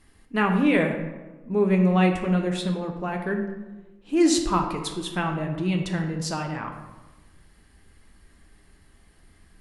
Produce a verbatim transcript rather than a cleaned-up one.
Now here, moving the light to another similar placard, his pockets was found empty and turned inside out.